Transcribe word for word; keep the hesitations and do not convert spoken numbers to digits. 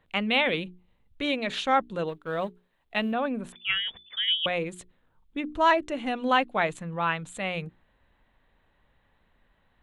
And Mary, being a sharp little girl, and knowing the ways, replied to him likewise in rhyme, saying,